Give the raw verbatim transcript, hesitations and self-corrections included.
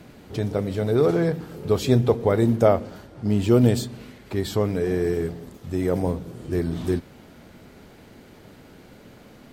ochenta millones de dólares, doscientos cuarenta millones que son, eh, digamos, del... del